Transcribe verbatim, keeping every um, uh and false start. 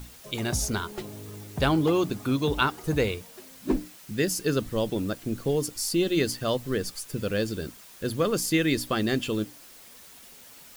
in a snap. Download the Google app today. This is a problem that can cause serious health risks to the resident, as well as serious financial